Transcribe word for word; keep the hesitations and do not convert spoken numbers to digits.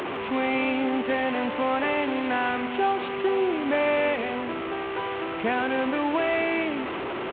Swing ten and twenty, and I'm just dreaming, counting the ways